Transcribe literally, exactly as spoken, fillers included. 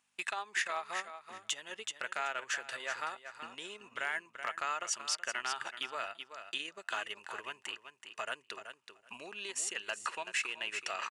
एकांशाः generic प्रकारौषधयः नेम brand प्रकार संस्करणाः इव एव कार्यं कुर्वन्ति, परन्तु मूल्यस्य लघ्वंशेन युताः।